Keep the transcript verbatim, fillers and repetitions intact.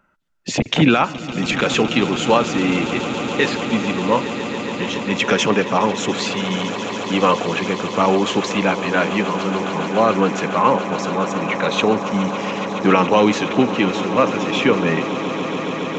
C'est qu'il a, l'éducation qu'il reçoit, c'est exclusivement l'éducation des parents, sauf s'il va en congé quelque part, ou sauf s'il a appelé à vivre dans un autre endroit, loin de ses parents. Forcément, c'est l'éducation qui, de l'endroit où il se trouve qu'il recevra, ça c'est sûr, mais